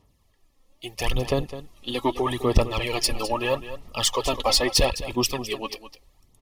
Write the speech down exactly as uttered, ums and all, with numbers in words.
Interneten, leku publikoetan nabigatzen dugunean, askotan pasahitza ikusten digute.